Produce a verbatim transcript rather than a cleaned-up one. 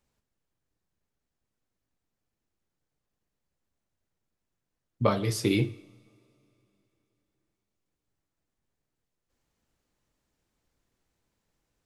Vale, sí.